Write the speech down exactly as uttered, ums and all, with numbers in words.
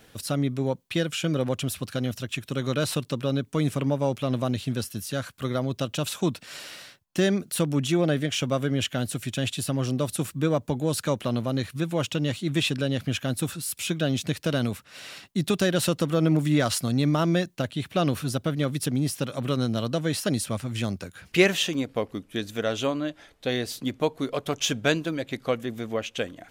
Owcami było pierwszym roboczym spotkaniem, w trakcie którego resort obrony poinformował o planowanych inwestycjach programu Tarcza Wschód. Tym, co budziło największe obawy mieszkańców i części samorządowców, była pogłoska o planowanych wywłaszczeniach i wysiedleniach mieszkańców z przygranicznych terenów. I tutaj resort obrony mówi jasno, nie mamy takich planów, zapewniał wiceminister obrony narodowej Stanisław Wziątek. Pierwszy niepokój, który jest wyrażony, to jest niepokój o to, czy będą jakiekolwiek wywłaszczenia.